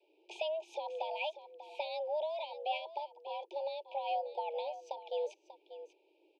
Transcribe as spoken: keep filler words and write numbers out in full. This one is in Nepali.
सिंह शब्दलाई साँघुरो र व्यापक अर्थमा प्रयोग गर्न सकिन्छ।